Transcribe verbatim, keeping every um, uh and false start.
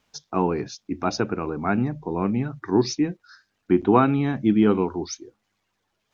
a oest i passa per Alemanya, Polònia, Rússia, Lituània i Bielorússia.